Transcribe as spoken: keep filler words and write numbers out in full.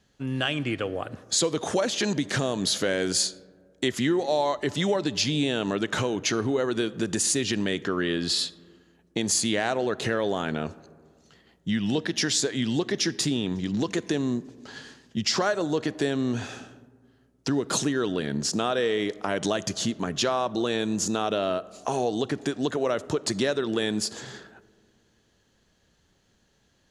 ninety to one. So the question becomes, Fez, if you are if you are the G M or the coach or whoever the, the decision maker is in Seattle or Carolina, you look at your you look at your team, you look at them, you try to look at them through a clear lens, not a I'd like to keep my job lens, not a oh look at the, look at what I've put together lens.